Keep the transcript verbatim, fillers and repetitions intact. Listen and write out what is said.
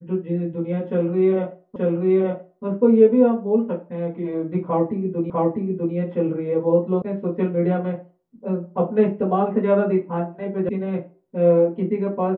जो जि- दुनिया चल रही है चल रही है उसको ये भी आप बोल सकते हैं कि दिखावटी की दुनिया दिखावटी की दुनिया चल रही है। बहुत लोग हैं सोशल मीडिया में अ, अपने इस्तेमाल से ज्यादा दिखाने पे, किसी ने अ, किसी के पास